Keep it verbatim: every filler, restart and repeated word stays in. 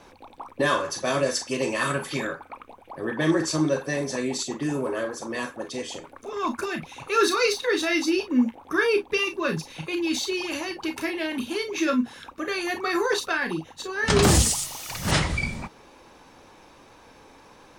Now it's about us getting out of here. I remembered some of the things I used to do when I was a mathematician. Oh, good. Those oysters I was eating, great big ones. And you see, I had to kind of unhinge them, but I had my horse body, so I was...